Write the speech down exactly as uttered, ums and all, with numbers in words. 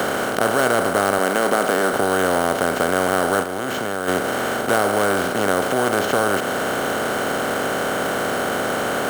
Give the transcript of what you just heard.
I've read up about him. I know about the air corridor offense. I know how revolutionary that was, you know, for the Chargers.